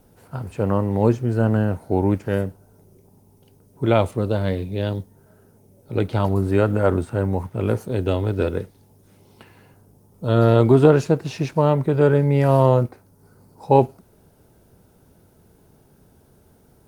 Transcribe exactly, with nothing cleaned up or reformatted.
همچنان موج میزنه. خروج پول افراد حقیقی هم حالا کم و زیاد در روزهای مختلف ادامه داره. گزارشات شش ماه هم که داره میاد، خب